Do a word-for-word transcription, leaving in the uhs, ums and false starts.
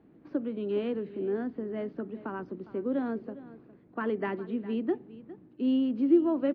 sobre dinheiro e finanças, é sobre falar sobre segurança, qualidade de vida e desenvolver